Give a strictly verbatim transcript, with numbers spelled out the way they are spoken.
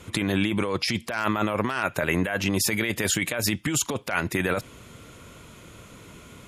Nel libro Città a mano armata, le indagini segrete sui casi più scottanti della